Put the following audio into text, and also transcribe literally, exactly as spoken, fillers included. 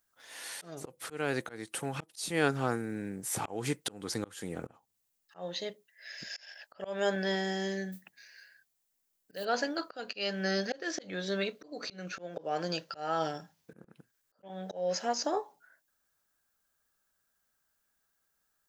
응. 서프라이즈까지 총 합치면 한 사, 오십 정도 생각 중이야, 나. 사, 오십? 그러면은 내가 생각하기에는 헤드셋 요즘에 이쁘고 기능 좋은 거 많으니까 그런 거 사서